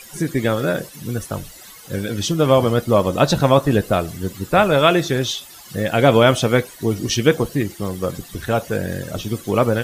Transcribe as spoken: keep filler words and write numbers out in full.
עשיתי גם, זה, מן הסתם. ושום דבר באמת לא עבד. עד שחברתי לטל, וטל הראה לי שיש, אגב, הוא היה משווק, הוא שיווק אותי, בתחילת השיתוף פעולה בינינו,